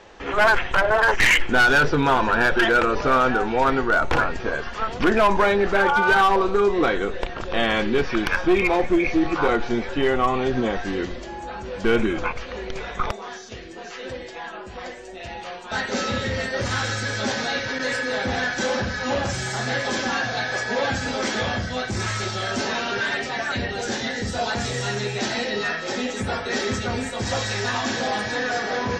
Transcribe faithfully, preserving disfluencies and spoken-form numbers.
Now that's a mama happy that her son done won the rap contest. We're gonna bring it back to y'all a little later. And this is C M O P C Productions cheering on his nephew, the dude.